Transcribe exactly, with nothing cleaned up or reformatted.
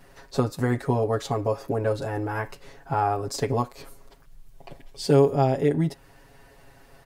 So it's very cool. It works on both Windows and Mac. Uh, let's take a look. So uh, it re